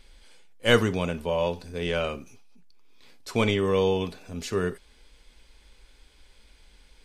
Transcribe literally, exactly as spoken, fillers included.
everyone involved. The uh, twenty-year-old, I'm sure